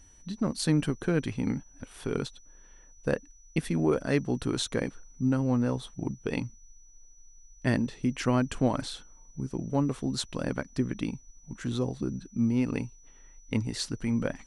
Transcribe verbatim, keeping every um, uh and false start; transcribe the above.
It did not seem to occur to him, at first, that if he were able to escape, no one else would be. And he tried twice, with a wonderful display of activity, which resulted merely in his slipping back.